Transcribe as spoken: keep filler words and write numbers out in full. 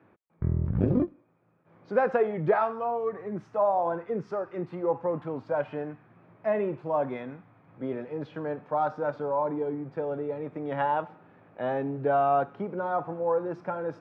So that's how you download, install, and insert into your Pro Tools session any plugin, be it an instrument, processor, audio utility, anything you have. And uh, keep an eye out for more of this kind of stuff.